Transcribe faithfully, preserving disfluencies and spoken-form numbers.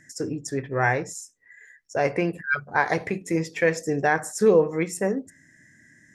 to eat with rice. So I think I, I picked interest in that too of recent.